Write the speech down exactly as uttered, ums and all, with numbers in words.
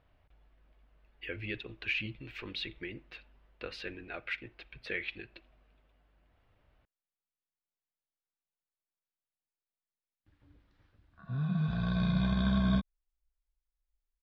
Er wird unterschieden vom Segment, das einen Abschnitt bezeichnet.